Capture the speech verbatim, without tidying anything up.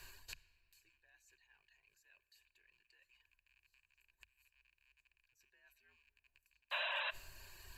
The basset hound hangs out during the day. It's a bathroom.